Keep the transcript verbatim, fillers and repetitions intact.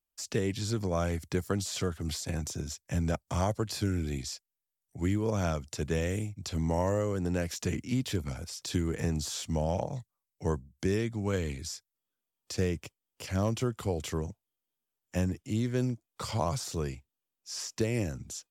stages of life, different circumstances, and the opportunities we will have today, tomorrow, and the next day, each of us, to, in small or big ways, take countercultural and even costly stands